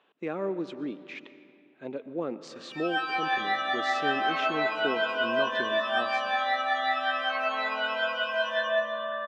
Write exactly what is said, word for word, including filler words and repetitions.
The hour was reached, and at once a small company was seen issuing forth from Nottingham Castle.